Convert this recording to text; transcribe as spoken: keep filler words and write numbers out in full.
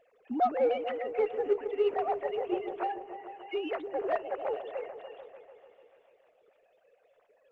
Mamelit aquesta doctrina materialista i establerta